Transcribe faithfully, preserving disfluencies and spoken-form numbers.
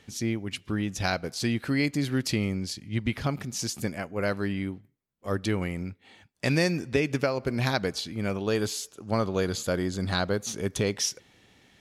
See, which breeds habits. So you create these routines, you become consistent at whatever you are doing, and then they develop in habits. You know, the latest, one of the latest studies in habits, it takes